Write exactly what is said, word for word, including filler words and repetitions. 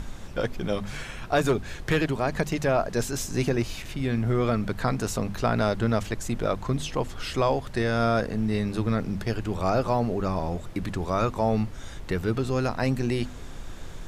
Ja, genau. Also Periduralkatheter, das ist sicherlich vielen Hörern bekannt. Das ist so ein kleiner, dünner, flexibler Kunststoffschlauch, der in den sogenannten Periduralraum oder auch Epiduralraum der Wirbelsäule eingelegt